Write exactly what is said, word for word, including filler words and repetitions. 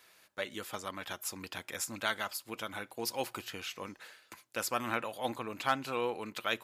bei ihr versammelt hat zum Mittagessen. Und da gab's, wurde dann halt groß aufgetischt. Und das waren dann halt auch Onkel und Tante und drei